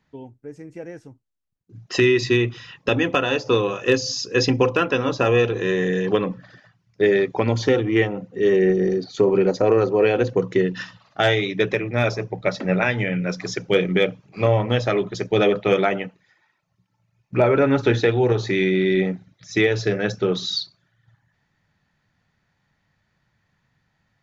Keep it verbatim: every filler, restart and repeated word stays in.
tocó presenciar eso. Sí, sí. También para esto es, es importante, ¿no? Saber, eh, bueno, eh, conocer bien eh, sobre las auroras boreales porque hay determinadas épocas en el año en las que se pueden ver. No, no es algo que se pueda ver todo el año. La verdad no estoy seguro si, si es en estos